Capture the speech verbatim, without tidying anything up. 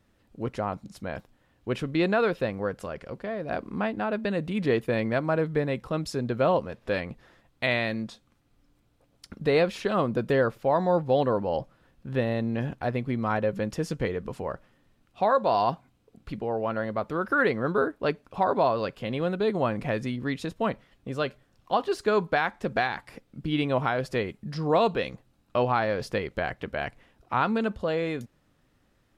with Jonathan Smith, which would be another thing where it's like, okay, that might not have been a D J thing. That might have been a Clemson development thing. And they have shown that they are far more vulnerable than I think we might have anticipated before. Harbaugh, people were wondering about the recruiting. Remember? Like, Harbaugh was like, can he win the big one? Has he reached this point? He's like, I'll just go back-to-back beating Ohio State, drubbing Ohio State back-to-back. I'm going to play